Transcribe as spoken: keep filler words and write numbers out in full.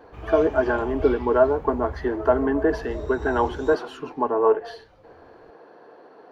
Cabe allanamiento de morada cuando accidentalmente se encuentren ausentes sus moradores.